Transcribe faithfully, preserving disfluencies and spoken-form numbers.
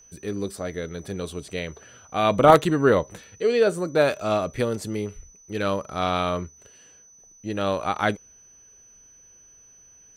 it looks like a Nintendo Switch game. Uh, but I'll keep it real. It really doesn't look that uh, appealing to me. You know, um, you know, I, I